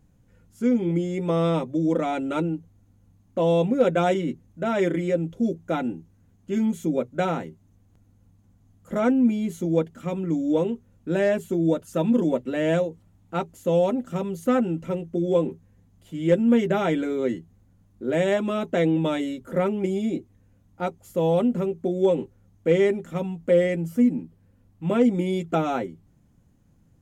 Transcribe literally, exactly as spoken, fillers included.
ซึ่งมีมาบูราณนั้นต่อเมื่อใดได้เรียนถูกกันจึงสวดได้ครั้นมีสวดคำหลวงและสวดสำรวจแล้วอักษรคำสั้นทั้งปวงเขียนไม่ได้เลยและมาแต่งใหม่ครั้งนี้อักษรทั้งปวงเป็นคำเป็นสิ้นไม่มีตาย